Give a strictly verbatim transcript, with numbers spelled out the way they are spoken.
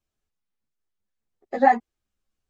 रा,